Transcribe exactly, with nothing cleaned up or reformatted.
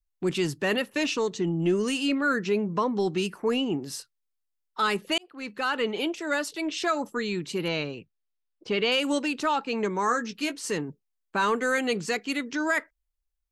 which is beneficial to newly emerging bumblebee queens. I think we've got an interesting show for you today. Today we'll be talking to Marge Gibson, founder and executive director